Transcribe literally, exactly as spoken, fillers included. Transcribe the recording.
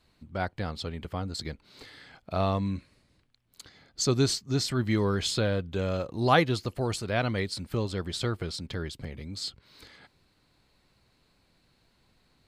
back down, so I need to find this again. Um, so this this reviewer said, uh, light is the force that animates and fills every surface in Terry's paintings.